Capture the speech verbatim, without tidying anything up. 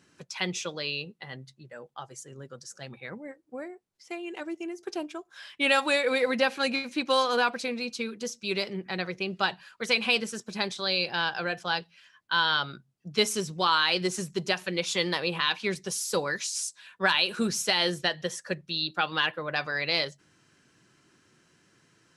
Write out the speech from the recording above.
potentially, and, you know, obviously legal disclaimer here, we're, we're saying everything is potential, you know, we're, we're definitely giving people the opportunity to dispute it and, and everything, but we're saying, hey, this is potentially uh, a red flag. Um, this is why, this is the definition that we have. Here's the source, right? Who says that this could be problematic or whatever it is.